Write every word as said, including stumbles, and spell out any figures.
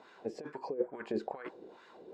a simple click which is quite